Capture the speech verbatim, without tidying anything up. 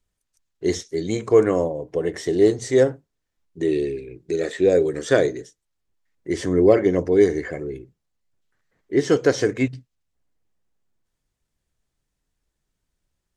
es el ícono por excelencia de, de la ciudad de Buenos Aires. Es un lugar que no podés dejar de ir. Eso está cerquita.